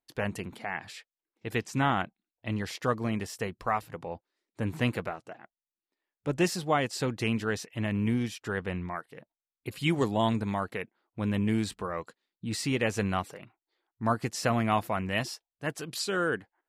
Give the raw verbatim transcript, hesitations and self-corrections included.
spent in cash. If it's not, and you're struggling to stay profitable, then think about that. But this is why it's so dangerous in a news-driven market. If you were long the market when the news broke, you see it as a nothing. Markets selling off on this? That's absurd.